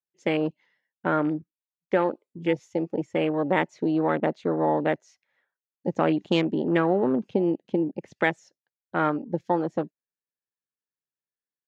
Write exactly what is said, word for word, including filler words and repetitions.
say, um, don't just simply say, well, that's who you are, that's your role, that's that's all you can be. No, a woman can can express um, the fullness of